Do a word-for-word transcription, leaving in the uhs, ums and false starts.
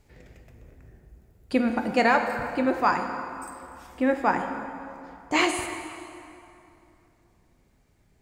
Give me five. Get up. Give me five. Give me five. That's